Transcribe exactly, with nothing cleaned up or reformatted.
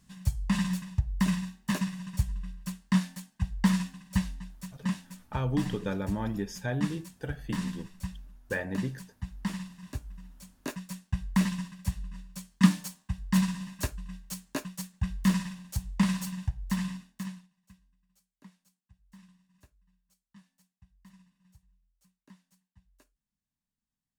Ha avuto dalla moglie Sally tre figli: Benedict,